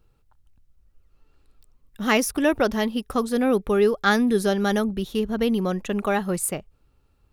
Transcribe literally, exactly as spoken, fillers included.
হাইস্কুলৰ প্ৰধান শিক্ষকজনৰ উপৰিও আন দুজনমানক বিশেষভাৱে নিমন্ত্ৰণ কৰা হৈছে